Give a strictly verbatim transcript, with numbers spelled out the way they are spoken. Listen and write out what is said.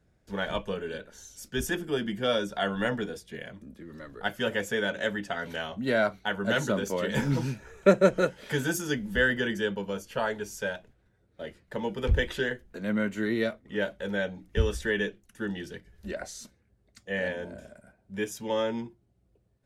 when I uploaded it. Specifically because I remember this jam. I do remember it. I feel like I say that every time now. Yeah. I remember this point. jam. Because this is a very good example of us trying to set, like, come up with a picture. An imagery, yeah. Yeah, and then illustrate it through music. Yes. And uh, this one,